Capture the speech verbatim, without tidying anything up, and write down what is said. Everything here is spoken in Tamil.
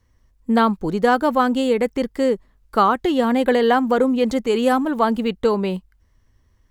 நாம் புதிதாக வாங்கிய இடத்திற்கு காட்டு யானைகளெல்லாம் வரும் என்று தெரியாமல் வாங்கிவிட்டோமே